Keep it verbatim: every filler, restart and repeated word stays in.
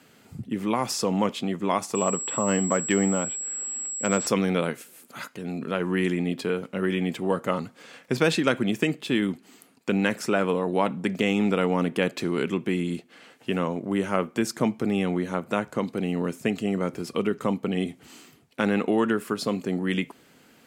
you've lost so much, and you've lost a lot of time by doing that. And that's something that I fucking, I really need to, I really need to work on. Especially like when you think to the next level, or what the game that I want to get to, it'll be, you know, we have this company and we have that company, and we're thinking about this other company. And in order for something really,